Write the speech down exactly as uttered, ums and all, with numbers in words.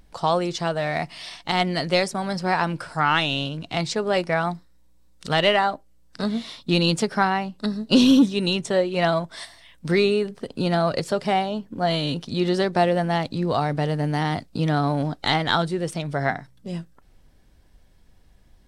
call each other. And there's moments where I'm crying and she'll be like, girl, let it out. Mm-hmm. You need to cry. Mm-hmm. You need to, you know, breathe. You know, it's okay. Like, you deserve better than that. You are better than that, you know, and I'll do the same for her. Yeah.